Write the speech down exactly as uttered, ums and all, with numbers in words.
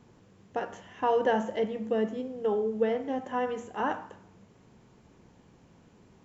but how does anybody know when their time is up